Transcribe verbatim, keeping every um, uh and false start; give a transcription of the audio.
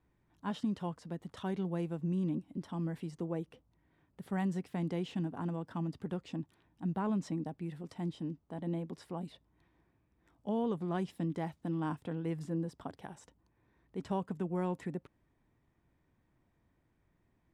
Aisling talks about the tidal wave of meaning in Tom Murphy's The Wake, the forensic foundation of Annabelle Commons' production, and balancing that beautiful tension that enables flight. All of life and death and laughter lives in this podcast. They talk of the world through the